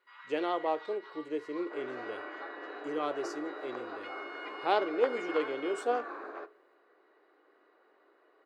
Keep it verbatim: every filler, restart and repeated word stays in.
Cenab-ı Hakk'ın kudretinin elinde, iradesinin elinde. Her ne vücuda geliyorsa